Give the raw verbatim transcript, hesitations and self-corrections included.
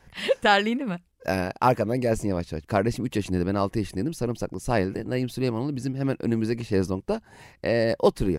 Terliğini mi? Ee, arkamdan gelsin yavaş yavaş. Kardeşim üç yaşındaydı, ben altı yaşındaydım. Sarımsaklı sahilde Naim Süleymanoğlu bizim hemen önümüzdeki şezlongda e, oturuyor.